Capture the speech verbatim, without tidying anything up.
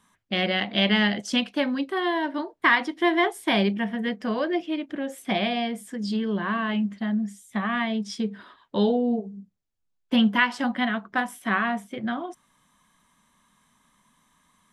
Era, era, tinha que ter muita vontade para ver a série, para fazer todo aquele processo de ir lá, entrar no site, ou tentar achar um canal que passasse. Nossa,